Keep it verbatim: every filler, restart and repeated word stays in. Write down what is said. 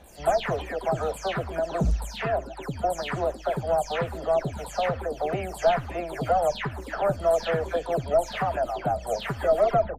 Microchip under a service member, Jim. Former U S Special Operations Officer tells they believe that's being developed. Current military officials won't comment on that work. So what about the